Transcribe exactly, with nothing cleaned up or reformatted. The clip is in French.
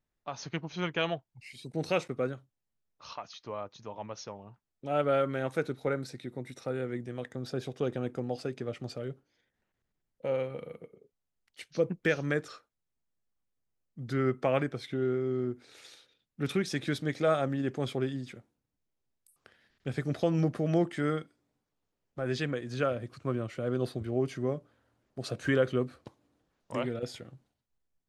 Ah, secret professionnel carrément. Je suis sous contrat, je peux pas dire. Ah, tu dois, tu dois ramasser en vrai. Ah bah, mais en fait, le problème, c'est que quand tu travailles avec des marques comme ça, et surtout avec un mec comme Marseille qui est vachement sérieux, euh, tu peux pas te permettre de parler parce que le truc, c'est que ce mec-là a mis les points sur les i, tu vois. Il m'a fait comprendre mot pour mot que, bah déjà, il m'a- déjà, écoute-moi bien, je suis arrivé dans son bureau, tu vois. Bon, ça puait la clope, Ouais. dégueulasse, tu vois.